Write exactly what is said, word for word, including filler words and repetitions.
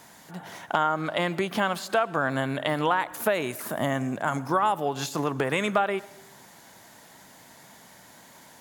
um, and be kind of stubborn and, and lack faith and um, grovel just a little bit. Anybody?